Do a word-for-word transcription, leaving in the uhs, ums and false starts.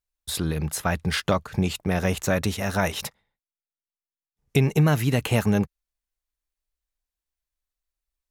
im zweiten Stock nicht mehr rechtzeitig erreicht. In immer wiederkehrenden